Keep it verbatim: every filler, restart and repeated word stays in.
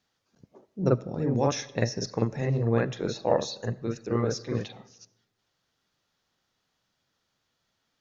The boy watched as his companion went to his horse and withdrew his scimitar.